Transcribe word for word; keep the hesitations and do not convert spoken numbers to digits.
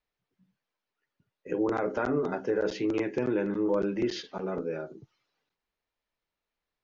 Egun hartan atera zineten lehenengo aldiz alardean.